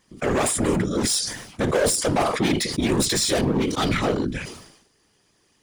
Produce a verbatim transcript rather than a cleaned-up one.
rough noodles because the buckwheat used is generally unhulled.